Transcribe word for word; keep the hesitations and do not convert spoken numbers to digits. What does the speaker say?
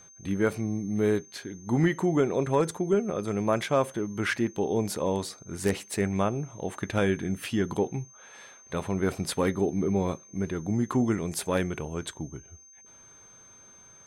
Die werfen mit Gummikugeln und Holzkugeln. Also eine Mannschaft besteht bei uns aus sechzehn Mann, aufgeteilt in vier Gruppen. Davon werfen zwei Gruppen immer mit der Gummikugel und zwei mit der Holzkugel.